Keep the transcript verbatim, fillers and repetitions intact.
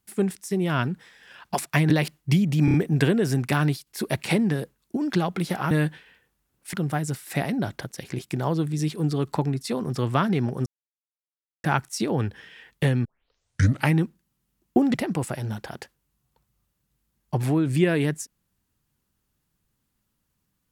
fünfzehn Jahren auf eine, vielleicht die, die mittendrin sind, gar nicht zu erkennende, unglaubliche Art und Weise verändert tatsächlich. Genauso wie sich unsere Kognition, unsere Wahrnehmung, unsere Interaktion ähm, in einem unglaublichen Tempo verändert hat. Obwohl wir jetzt